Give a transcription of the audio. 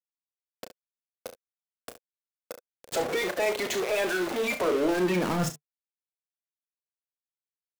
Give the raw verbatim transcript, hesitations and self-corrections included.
So big thank you to Andrew E. for lending us